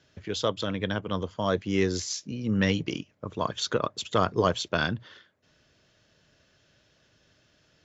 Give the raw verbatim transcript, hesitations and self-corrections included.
if your sub's only going to have another five years, maybe, of life lifespan.